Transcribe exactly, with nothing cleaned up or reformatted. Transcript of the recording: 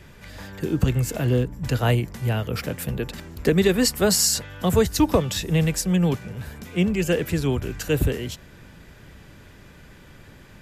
der übrigens alle drei Jahre stattfindet. Damit ihr wisst, was auf euch zukommt in den nächsten Minuten. In dieser Episode treffe ich